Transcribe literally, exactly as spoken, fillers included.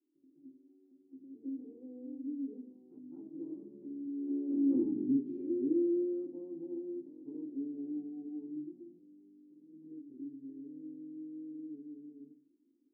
Ничем оно с тобою не примет.